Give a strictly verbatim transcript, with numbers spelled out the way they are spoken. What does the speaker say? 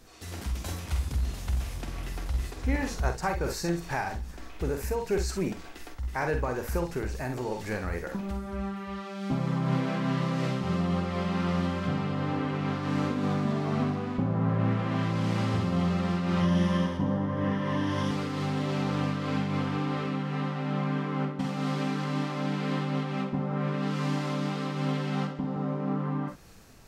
Here's a type of synth pad with a filter sweep added by the filters envelope generator.